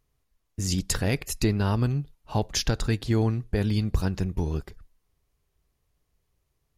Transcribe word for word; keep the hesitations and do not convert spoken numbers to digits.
Sie trägt den Namen Hauptstadtregion Berlin-Brandenburg.